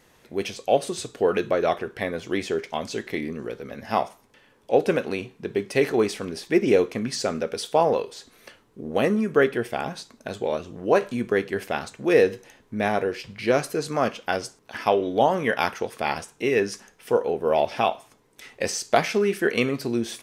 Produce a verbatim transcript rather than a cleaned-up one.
which is also supported by Doctor Panna's research on circadian rhythm and health. Ultimately, the big takeaways from this video can be summed up as follows. When you break your fast, as well as what you break your fast with, matters just as much as how long your actual fast is for overall health. Especially if you're aiming to lose